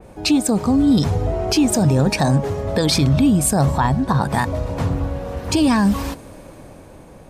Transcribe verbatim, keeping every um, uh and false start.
制作工艺、制作流程都是绿色环保的。这样